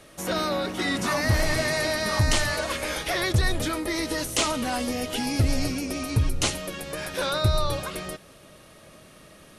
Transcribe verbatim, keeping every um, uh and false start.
이제 이젠 준비됐어 나의 길이.